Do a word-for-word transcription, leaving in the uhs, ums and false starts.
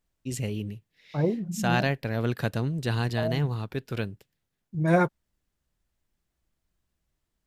चीज़ है ही नहीं। भाई मैं सारा ट्रैवल खत्म, जहाँ जाना है वहाँ पे तुरंत। मैं